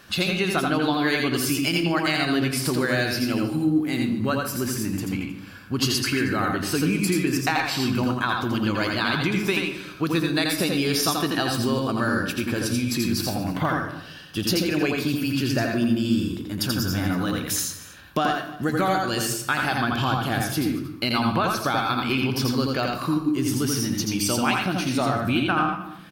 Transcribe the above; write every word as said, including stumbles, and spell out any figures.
changes. I'm no longer able to see any more analytics to whereas, you know, who and what's listening to me, which is pure garbage. So YouTube is actually going out the window right now. I do think within the next ten years, something else will emerge because YouTube is falling apart. They're taking away key features that we need in terms of analytics. But regardless, I have my podcast too. And on Buzzsprout, I'm able to look up who is listening to me. So my countries are Vietnam,